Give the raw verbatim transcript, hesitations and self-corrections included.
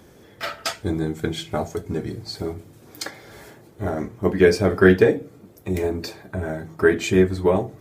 and then finishing off with Nivea. So um, hope you guys have a great day, and uh, great shave as well.